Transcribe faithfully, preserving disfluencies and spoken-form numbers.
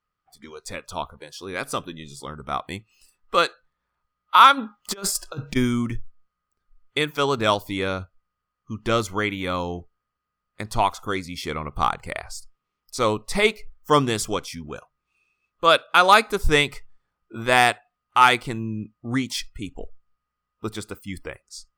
to do a TED Talk eventually. That's something you just learned about me. But I'm just a dude in Philadelphia who does radio and talks crazy shit on a podcast. So take from this what you will. But I like to think that I can reach people with just a few things.